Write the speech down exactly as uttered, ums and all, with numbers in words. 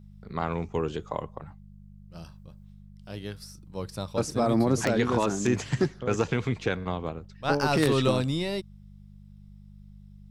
من اون پروژه کار کنم. اگه واکسن خواستید برای ما رو اگه خواستید بذاریم اون کنار براتون. من عضلانیه